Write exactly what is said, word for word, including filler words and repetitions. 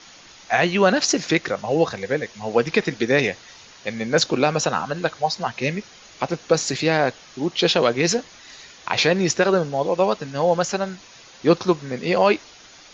ايوه نفس الفكره، ما هو خلي بالك، ما هو دي كانت البدايه، ان الناس كلها مثلا عامل لك مصنع كامل حاطط بس فيها كروت شاشه واجهزه، عشان يستخدم الموضوع دوت ان هو مثلا يطلب من اي اي